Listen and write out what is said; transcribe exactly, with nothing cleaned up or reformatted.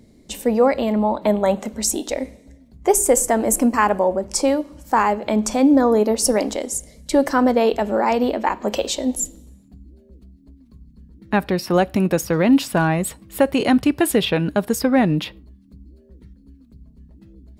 for your animal and length of procedure. This system is compatible with two, five, and ten milliliter syringes to accommodate a variety of applications. After selecting the syringe size, set the empty position of the syringe.